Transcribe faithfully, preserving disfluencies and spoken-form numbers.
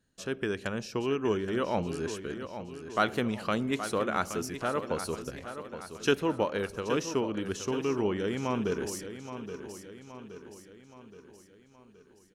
چه پیدا کردن شغل رویایی آموزش بدیم، بلکه می‌خوایم یک سوال اساسی تر رو پاسخ دهیم: چطور با ارتقای شغلی به شغل رویاییمان برسیم؟